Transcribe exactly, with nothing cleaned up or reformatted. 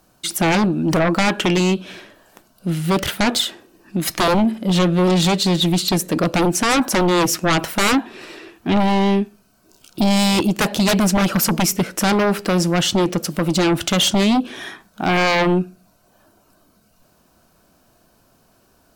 cel, droga, czyli wytrwać w tym, żeby żyć rzeczywiście z tego tańca, co nie jest łatwe. I, i taki jeden z moich osobistych celów to jest właśnie to, co powiedziałam wcześniej.